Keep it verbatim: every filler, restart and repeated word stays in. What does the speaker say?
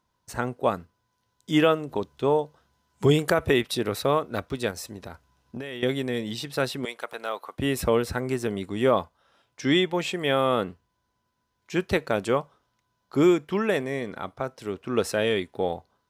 상권 이런 곳도 무인 카페 입지로서 나쁘지 않습니다. 네, 여기는 이십사 시 무인 카페 나우커피 서울 상계점이고요. 주위 보시면 주택가죠. 그 둘레는 아파트로 둘러싸여 있고